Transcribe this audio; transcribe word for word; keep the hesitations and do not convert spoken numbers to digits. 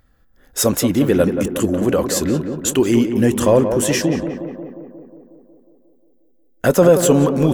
Samtidig vil den ytre hovedakselen stå i nøytral posisjon. Etter hvert som